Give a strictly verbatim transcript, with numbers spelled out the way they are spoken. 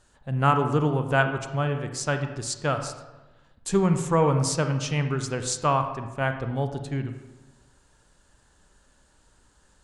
and not a little of that which might have excited disgust. To and fro in the seven chambers there stalked, in fact, a multitude of